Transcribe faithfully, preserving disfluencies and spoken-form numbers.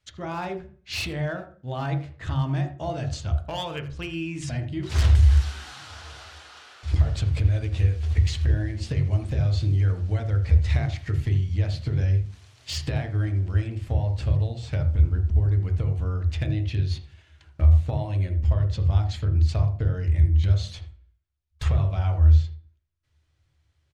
Subscribe, share, like, comment, all that stuff. All of it, please. Thank you. Parts of Connecticut experienced a one thousand year weather catastrophe yesterday. Staggering rainfall totals have been reported, with over ten inches uh, falling in parts of Oxford and Southbury in just twelve hours.